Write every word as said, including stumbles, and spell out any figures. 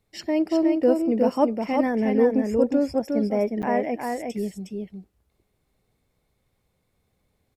Einschränkungen dürfen überhaupt keine analogen Fotos aus dem Weltall existieren.